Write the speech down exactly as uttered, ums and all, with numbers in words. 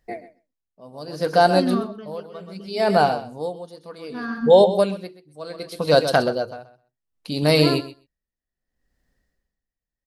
और मोदी सरकार ने जो नोटबंदी किया ना, वो मुझे थोड़ी हाँ वो पॉलिटिक्स मुझे अच्छा लगा था कि नहीं